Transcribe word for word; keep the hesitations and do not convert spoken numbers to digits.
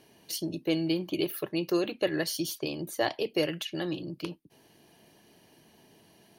indipendenti dai fornitori per l'assistenza e per aggiornamenti.